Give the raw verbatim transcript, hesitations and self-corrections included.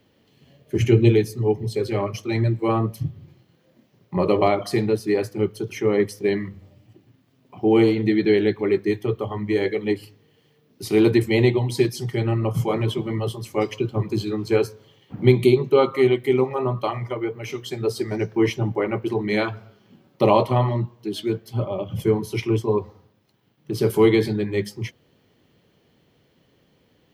verstehe, die letzten Wochen sehr, sehr anstrengend waren. Und man hat aber auch gesehen, dass die erste Halbzeit schon eine extrem hohe individuelle Qualität hat. Da haben wir eigentlich das relativ wenig umsetzen können nach vorne, so wie wir es uns vorgestellt haben. Das ist uns erst mit dem Gegentor gelungen und dann, glaube ich, hat man schon gesehen, dass sich meine Burschen am Ball ein bisschen mehr traut haben und das wird äh, für uns der Schlüssel des Erfolges in den nächsten Spielen.